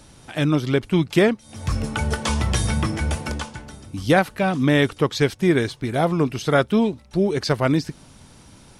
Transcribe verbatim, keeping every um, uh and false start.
ενός λεπτού και Γιάφκα με εκτοξευτήρες πυράβλων του στρατού που εξαφανίστηκαν